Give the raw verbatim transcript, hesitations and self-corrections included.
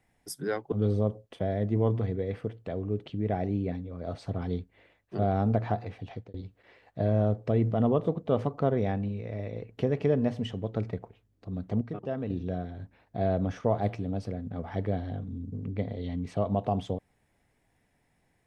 بتاعه كله. بالظبط، فدي برضه هيبقى ايفورت او لود كبير عليه يعني، وهيأثر عليه. مم. فعندك حق في الحتة دي. آه طيب انا برضه كنت بفكر يعني، آه كده كده الناس مش هتبطل تاكل. طب ما انت ممكن تعمل آه آه مشروع اكل مثلا او حاجة، م، ج- يعني سواء مطعم صغير